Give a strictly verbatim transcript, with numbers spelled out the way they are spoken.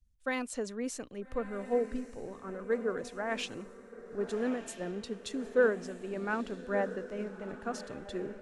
France has recently put her whole people on a rigorous ration, which limits them to two-thirds of the amount of bread that they have been accustomed to.